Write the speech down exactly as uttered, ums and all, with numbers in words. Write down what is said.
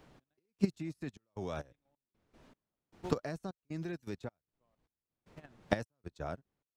एक ही चीज से जुड़ा हुआ है। तो ऐसा केंद्रित विचार, ऐसा विचार